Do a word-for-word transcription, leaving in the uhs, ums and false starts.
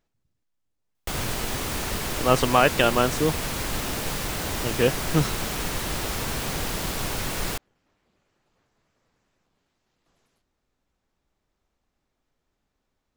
Also Might Guy meinst du? Okay.